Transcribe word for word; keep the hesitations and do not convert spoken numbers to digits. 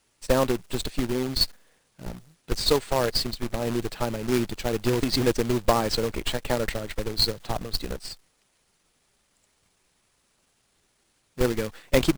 sounded just a few rooms. Um, but so far it seems to be buying me the time I need to try to deal with these units and move by so I don't get check countercharged by those uh, topmost units. There we go. And keep